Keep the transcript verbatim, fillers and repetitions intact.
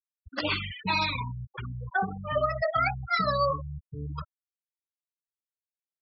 Yeah. Oh, I want the marshmallow.